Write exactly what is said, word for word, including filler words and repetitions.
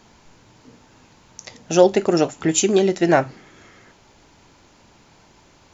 желтый кружок включи мне литвина